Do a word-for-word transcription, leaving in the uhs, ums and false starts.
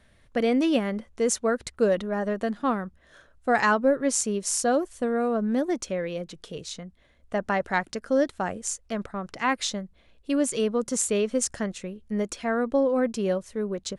But in the end, this worked good rather than harm, for Albert received so thorough a military education that by practical advice and prompt action, he was able to save his country in the terrible ordeal through which it